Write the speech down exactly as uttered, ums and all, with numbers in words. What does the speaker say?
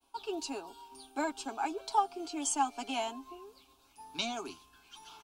Talking to? Bertram, are you talking to yourself again? Mary,